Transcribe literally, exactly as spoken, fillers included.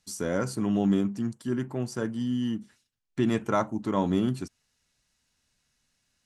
sucesso no momento em que ele consegue penetrar culturalmente